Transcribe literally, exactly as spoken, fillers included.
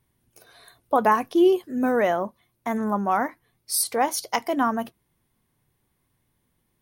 Baldacci, Merrill, and Lamar stressed economic